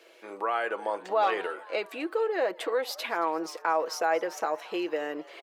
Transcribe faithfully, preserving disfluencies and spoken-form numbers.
and ride a month well, later. If you go to tourist towns outside of South Haven,